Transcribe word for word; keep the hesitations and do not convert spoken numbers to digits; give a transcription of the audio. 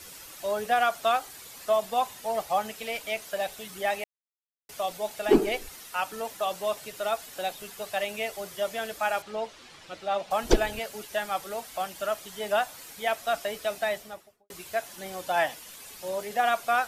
और इधर आपका टॉप बॉक्स और हॉर्न के लिए एक सेलेक्ट स्विच दिया गया। टॉप बॉक्स चलाएंगे आप लोग टॉप बॉक्स की तरफ सेलेक्ट स्विच को करेंगे और जब भी एम्पलीफायर आप लोग मतलब हॉर्न चलाएंगे उस टाइम आप लोग हॉर्न तरफ कीजिएगा। ये आपका सही चलता है, इसमें आपको कोई दिक्कत नहीं होता है। और इधर आपका